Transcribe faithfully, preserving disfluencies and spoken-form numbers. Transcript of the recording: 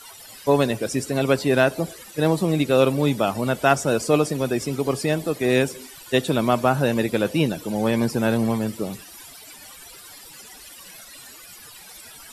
jóvenes que asisten al bachillerato, tenemos un indicador muy bajo, una tasa de solo cincuenta y cinco por ciento, que es, de hecho, la más baja de América Latina, como voy a mencionar en un momento.